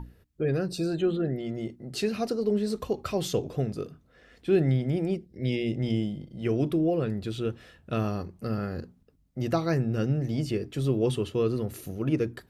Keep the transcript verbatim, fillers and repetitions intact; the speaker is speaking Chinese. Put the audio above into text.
对，那其实就是你你其实它这个东西是靠靠手控制的，就是你你你你你油多了，你就是呃呃，你大概能理解，就是我所说的这种浮力的